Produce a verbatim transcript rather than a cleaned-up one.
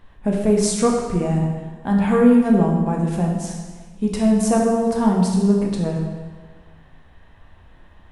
Her face struck Pierre, and hurrying along by the fence, he turned several times to look at her.